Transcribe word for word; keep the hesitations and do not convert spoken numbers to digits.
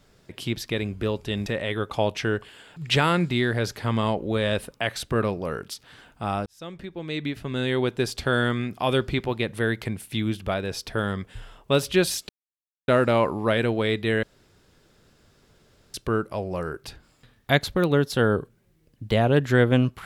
It keeps getting built into agriculture. John Deere has come out with expert alerts. Uh, some people may be familiar with this term. Other people get very confused by this term. Let's just start out right away, Derek. Expert alert. Expert alerts are data-driven